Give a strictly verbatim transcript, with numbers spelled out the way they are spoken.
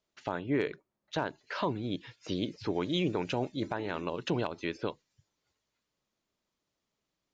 反越战、抗议及左翼运动中亦扮演了重要角色。